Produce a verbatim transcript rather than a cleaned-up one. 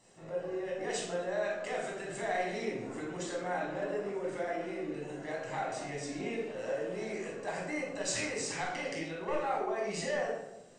يشمل كافة الفاعلين في المجتمع المدني والفاعلين بأتحاد السياسيين لتحديد تشخيص حقيقي للوضع وإيجاد